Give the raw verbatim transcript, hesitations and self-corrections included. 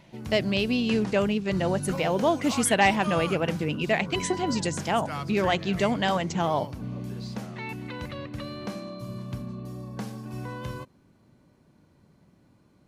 that maybe you don't even know what's available. Because she said, I have no idea what I'm doing either. I think sometimes you just don't. You're like, you don't know until.